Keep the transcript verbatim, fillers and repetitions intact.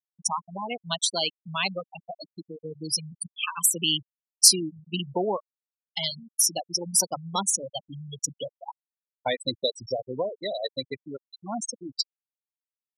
talk about it. Much like my book, I felt like people were losing the capacity to be bored. And so that was almost like a muscle that we needed to build up. I think that's exactly right. Yeah, I think if you're constantly